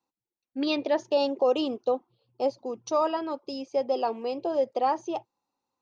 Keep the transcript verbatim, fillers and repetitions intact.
Mientras que en Corinto escuchó las noticias del aumento de Tracia